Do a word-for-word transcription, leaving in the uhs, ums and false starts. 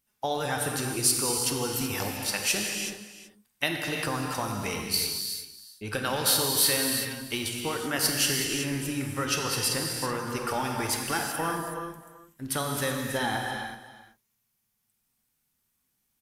all you have to do is go to the help section and click on Coinbase. You can also send a short message in the virtual assistant for the Coinbase platform and tell them that